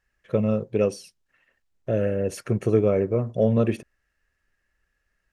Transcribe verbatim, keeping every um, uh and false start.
Başkanı biraz eee, sıkıntılı galiba. Onlar işte